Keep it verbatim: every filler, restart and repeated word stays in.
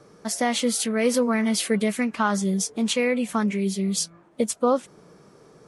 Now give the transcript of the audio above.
mustaches to raise awareness for different causes and charity fundraisers. It's both